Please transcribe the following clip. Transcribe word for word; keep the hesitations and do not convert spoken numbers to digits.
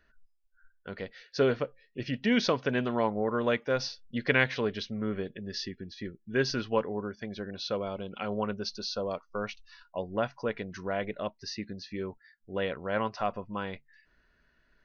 Okay, so if if you do something in the wrong order like this, you can actually just move it in the sequence view. This is what order things are going to sew out in. I wanted this to sew out first. I'll left click and drag it up the sequence view, lay it right on top of my